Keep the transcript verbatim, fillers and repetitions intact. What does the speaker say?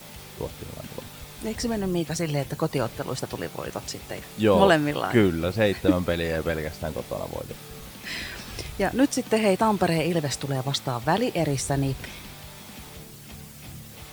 Ruotsin puolella. Eikö se mennyt Miika silleen, että kotiotteluista tuli voitot sitten Joo, molemmillaan? Kyllä, seitsemän peliä ja pelkästään kotona voitot. Ja nyt sitten hei, Tampereen Ilves tulee vastaan välierissä, niin